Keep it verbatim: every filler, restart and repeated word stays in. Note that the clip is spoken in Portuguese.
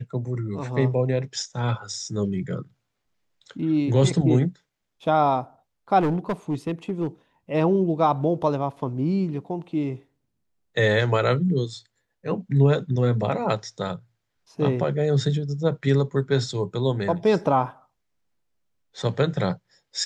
Camboriú. Eu fiquei em Aham. Balneário Pissarras, se não me engano. E que Gosto que muito. já, cara, eu nunca fui, sempre tive um, é um lugar bom pra levar a família, como que, É maravilhoso. É um- não é, não é barato, tá? A sei, pagar uns cento e oitenta pila por pessoa, pelo só pra menos. entrar. Só pra entrar.